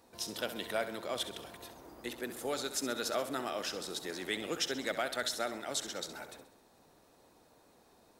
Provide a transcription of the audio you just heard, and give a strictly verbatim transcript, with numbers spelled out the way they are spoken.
Das Treffen nicht klar genug ausgedrückt. Ich bin Vorsitzender des Aufnahmeausschusses, der Sie wegen rückständiger Beitragszahlungen ausgeschlossen hat.